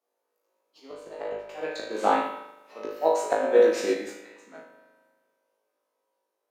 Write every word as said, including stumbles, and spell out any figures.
He was the head of character design for the Fox animated series X-Men.